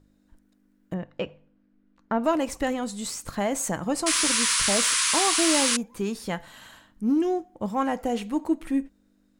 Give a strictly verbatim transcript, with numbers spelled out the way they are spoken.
euh, avoir l'expérience du stress, ressentir du stress, en réalité, nous rend la tâche beaucoup plus